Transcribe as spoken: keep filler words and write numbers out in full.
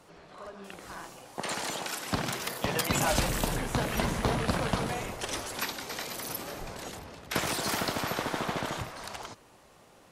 Enemy target.